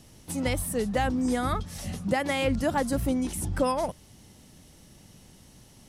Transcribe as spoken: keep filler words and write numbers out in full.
Inès d'Amiens, d'Anaël de Radio Phoenix Caen.